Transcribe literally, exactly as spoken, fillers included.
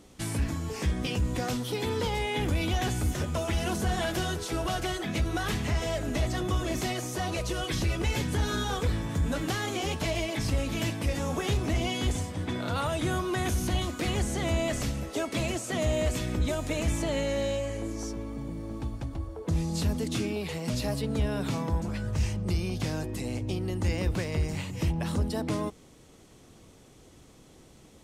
이건 hilarious. 우리로 살아도 추억은 in my head. 내 전부인 세상의 중심이던 넌 나에게 제일 큰 weakness. Are you missing pieces? Your pieces, your pieces. 잔뜩 취해 찾은 your home. 네 곁에 있는데 왜 나 혼자 보